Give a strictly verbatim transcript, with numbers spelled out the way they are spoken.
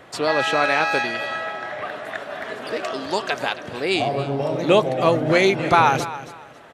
As well as Sean Anthony. Take a look at that play. Look away pass.